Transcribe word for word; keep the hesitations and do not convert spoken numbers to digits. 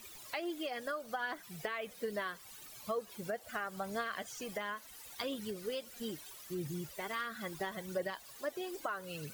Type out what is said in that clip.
ꯑꯩꯒꯤ ꯑꯅꯧꯕ ꯗꯥꯏꯠꯇꯨꯅ ꯍꯧꯈꯤꯕ ꯊꯥ ꯃꯉꯥ ꯑꯁꯤꯗ ꯑꯩꯒꯤ ꯋꯦꯠꯀꯤ ꯀꯦꯖꯤ ꯇꯔꯥ ꯍꯟꯊꯍꯟꯕꯗ ꯃꯇꯦꯡ ꯄꯥꯡꯉꯤ꯫